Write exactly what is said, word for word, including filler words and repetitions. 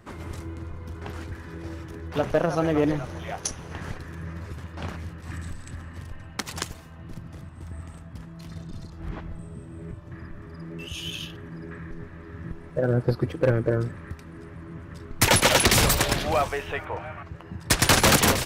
Las perras dónde vienen. Espérame, no te escucho, espérame, espérame. U A V seco.